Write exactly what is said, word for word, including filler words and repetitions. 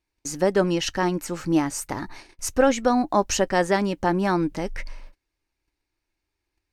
zwe do mieszkańców miasta z prośbą o przekazanie pamiątek